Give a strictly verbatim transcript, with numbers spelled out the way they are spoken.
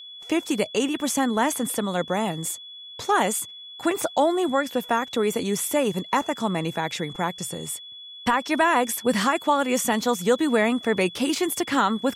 fifty to eighty percent less than similar brands. Plus, Quince only works with factories that use safe and ethical manufacturing practices. Pack your bags with high-quality essentials you'll be wearing for vacations to come with